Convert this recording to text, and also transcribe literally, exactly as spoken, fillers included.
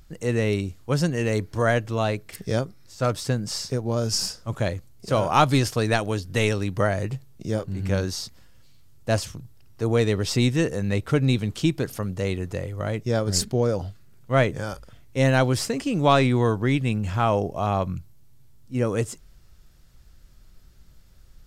it a wasn't it a bread-like yep. substance? It was. Okay. So yeah. obviously that was daily bread. Yep. Because mm-hmm. that's the way they received it, and they couldn't even keep it from day to day, right? Yeah, it would right. spoil. Right. Yeah. And I was thinking while you were reading how, um, you know, it's